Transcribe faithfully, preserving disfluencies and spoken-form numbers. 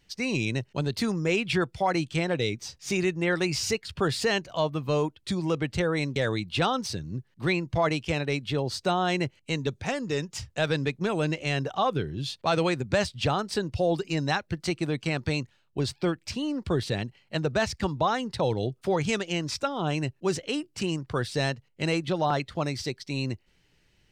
when the two major party candidates ceded nearly six percent of the vote to Libertarian Gary Johnson, Green Party candidate Jill Stein, Independent Evan McMillan, and others. By the way, the best Johnson polled in that particular campaign was thirteen percent, and the best combined total for him and Stein was eighteen percent in a July twenty sixteen